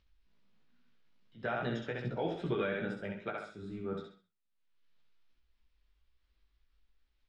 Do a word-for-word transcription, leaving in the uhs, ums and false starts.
Die Daten entsprechend aufzubereiten, ist ein Klacks für Siebert.